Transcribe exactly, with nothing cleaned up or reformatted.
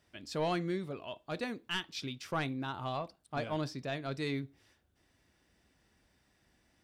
So I move a lot. I don't actually train that hard. I yeah. honestly don't. I do